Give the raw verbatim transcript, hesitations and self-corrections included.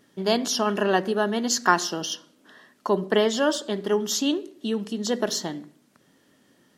Els pendents són relativament escassos, compresos entre un cinc i un quinze per cent.